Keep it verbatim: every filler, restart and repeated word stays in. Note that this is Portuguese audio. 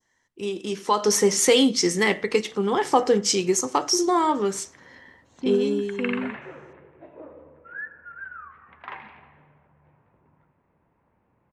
E, e fotos recentes, né? Porque, tipo, não é foto antiga, são fotos novas. Sim, sim. E